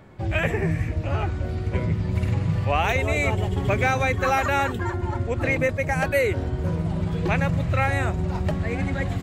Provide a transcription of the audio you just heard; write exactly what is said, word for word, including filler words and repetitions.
Wah, ini pegawai teladan Putri B P K A D. Mana putranya?